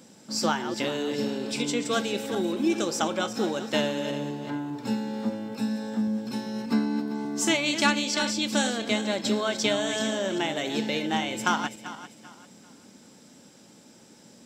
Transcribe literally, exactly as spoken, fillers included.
算着去执着的妇女都扫着不得，谁家的小媳妇踮着脚尖买了一杯奶茶。